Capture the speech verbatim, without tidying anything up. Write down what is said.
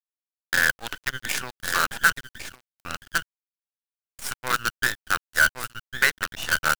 e, onun gibi bir şey oldu. Onun gibi bir şey oldu. Spoiler değil tabii. Yani spoiler değil tabii şeyler.